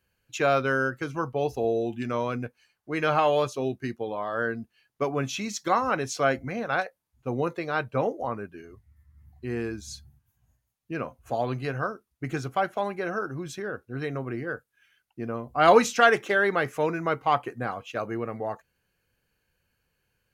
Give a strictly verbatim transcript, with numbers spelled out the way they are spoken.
each other because we're both old, you know, and we know how us old people are. And but when she's gone, it's like, man, I the one thing I don't want to do is, you know, fall and get hurt. Because if I fall and get hurt, who's here? There ain't nobody here. You know, I always try to carry my phone in my pocket now, Shelby, when I'm walking.